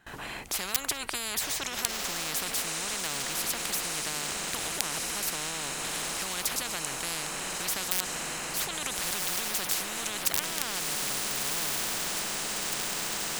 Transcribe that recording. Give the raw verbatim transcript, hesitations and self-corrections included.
제왕절개 수술을 한 부위에서 진물이 나오기 시작했습니다. 너무 아파서 병원에 찾아갔는데 의사가 손으로 배를 누르면서 진물을 짜내더라고요.